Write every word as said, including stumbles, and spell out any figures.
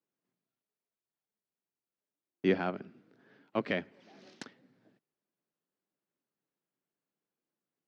You haven't? Okay.